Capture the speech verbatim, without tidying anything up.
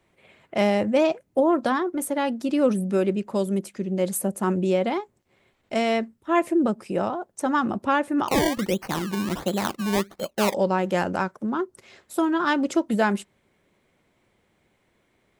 Ee, ve orada mesela giriyoruz böyle bir kozmetik ürünleri satan bir yere. Ee, parfüm bakıyor, tamam mı? Parfümü aldı beklendim mesela. Direkt o olay geldi aklıma. Sonra ay bu çok güzelmiş.